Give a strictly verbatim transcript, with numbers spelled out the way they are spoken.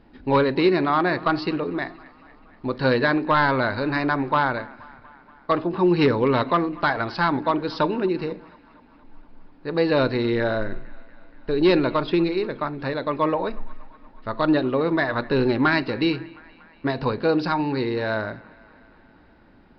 Ngồi lại tí này nó này, con xin lỗi mẹ. Một thời gian qua là hơn hai năm qua rồi, con cũng không hiểu là con tại làm sao mà con cứ sống nó như thế. Thế bây giờ thì uh, tự nhiên là con suy nghĩ là con thấy là con có lỗi, và con nhận lỗi với mẹ. Và từ ngày mai trở đi, mẹ thổi cơm xong thì uh,